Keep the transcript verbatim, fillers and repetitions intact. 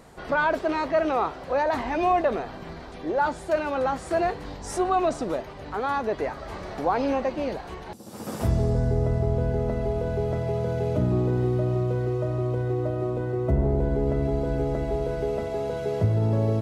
ප්‍රාර්ථනා කරනවා ඔයාලා හැමෝටම ලස්සනම ලස්සන සුබම සුබ අනාගතයක් වන්නට කියලා.